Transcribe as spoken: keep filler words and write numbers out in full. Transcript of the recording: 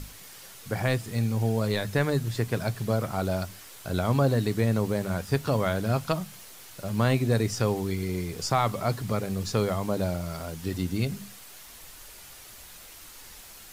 بحيث انه هو يعتمد بشكل اكبر على العملاء اللي بينه وبينها ثقة وعلاقة. ما يقدر يسوي، صعب اكبر انه يسوي عملاء جديدين.